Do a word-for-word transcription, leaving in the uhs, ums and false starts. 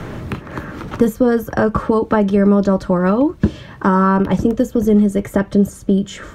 This was a quote by Guillermo del Toro. Um, I think this was in his acceptance speech